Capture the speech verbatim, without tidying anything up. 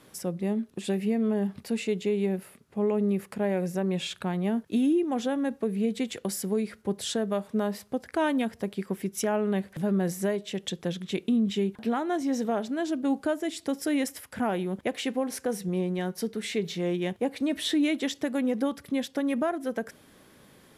sobie, że wiemy, co się dzieje w Polonii, w krajach zamieszkania i możemy powiedzieć o swoich potrzebach na spotkaniach takich oficjalnych w em es zecie czy też gdzie indziej. Dla nas jest ważne, żeby ukazać to, co jest w kraju, jak się Polska zmienia, co tu się dzieje. Jak nie przyjedziesz, tego nie dotkniesz, to nie bardzo tak